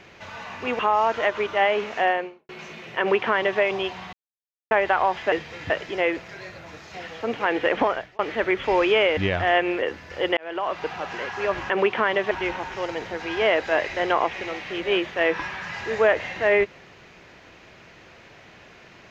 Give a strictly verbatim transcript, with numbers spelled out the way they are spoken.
We work hard every day, um, and we kind of only show that off as, you know, sometimes once every four years. Yeah. Um, you know, a lot of the public. We and we kind of do have tournaments every year, but they're not often on T V. So we work so